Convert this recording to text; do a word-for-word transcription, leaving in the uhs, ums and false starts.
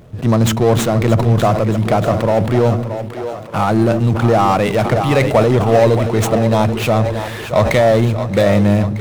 settimane scorse anche la puntata dedicata proprio al nucleare e a capire qual è il ruolo di questa minaccia. Ok? Bene.